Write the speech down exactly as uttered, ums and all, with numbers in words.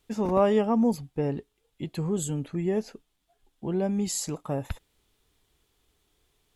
I tḍeyyeɛ am uḍebbal i tthuzzunt tuyat ula mi yesselqaf.